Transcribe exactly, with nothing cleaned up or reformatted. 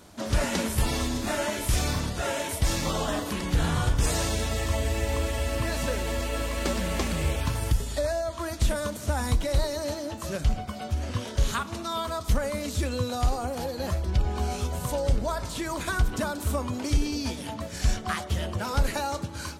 Every chance I get, I'm gonna praise you, Lord, for what you have done for me. I cannot help